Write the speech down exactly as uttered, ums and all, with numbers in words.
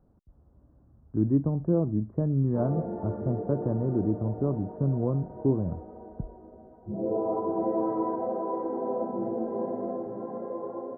Le détenteur du Tianyuan affronte chaque année le détenteur du Chunwon coréen.